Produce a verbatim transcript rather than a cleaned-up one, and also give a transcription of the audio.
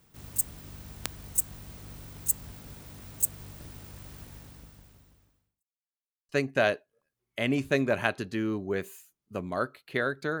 think that anything that had to do with the Mark character